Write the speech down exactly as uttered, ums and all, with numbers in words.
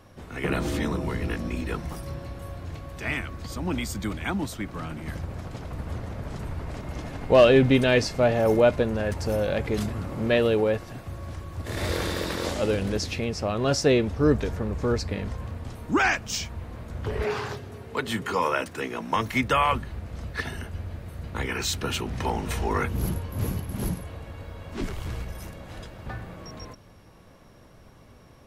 I got a feeling we're gonna need them. Damn, someone needs to do an ammo sweep around here. Well, it would be nice if I had a weapon that uh, I could melee with, other than this chainsaw, unless they improved it from the first game. Wretch! What'd you call that thing, a monkey dog? I got a special bone for it.